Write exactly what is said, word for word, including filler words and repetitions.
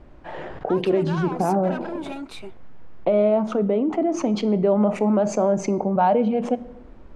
cultura ah, que legal, digital. Super abrangente. É, foi bem interessante, me deu uma formação assim com várias referências